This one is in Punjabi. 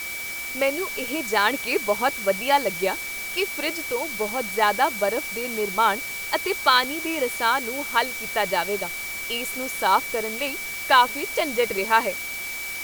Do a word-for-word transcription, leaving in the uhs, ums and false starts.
ਮੈਨੂੰ ਇਹ ਜਾਣ ਕੇ ਬਹੁਤ ਵਧੀਆ ਲੱਗਿਆ ਕੀ ਫਰਿੱਜ ਤੋਂ ਬਹੁਤ ਜ਼ਿਆਦਾ ਬਰਫ਼ ਦੇ ਨਿਰਮਾਣ ਅਤੇ ਪਾਣੀ ਦੇ ਰਿਸਾਅ ਨੂੰ ਹੱਲ ਕੀਤਾ ਜਾਵੇਗਾ। ਇਸ ਨੂੰ ਸਾਫ਼ ਕਰਨ ਲਈ ਕਾਫ਼ੀ ਝੰਜਟ ਰਿਹਾ ਹੈ।